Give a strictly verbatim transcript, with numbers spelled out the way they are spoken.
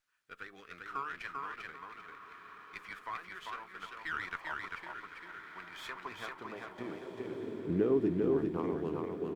that they will encourage and motivate. If you find yourself in a period of opportunity when you simply have to make do, know that you are not alone.